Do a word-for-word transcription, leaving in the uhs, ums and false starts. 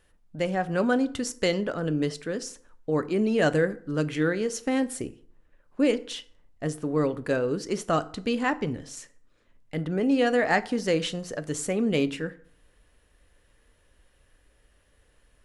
They have no money to spend on a mistress or any other luxurious fancy, which, as the world goes, is thought to be happiness, and many other accusations of the same nature